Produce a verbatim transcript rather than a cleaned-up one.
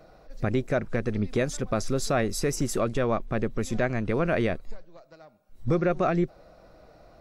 Padikar berkata demikian selepas selesai sesi soal jawab pada persidangan Dewan Rakyat. Beberapa ahli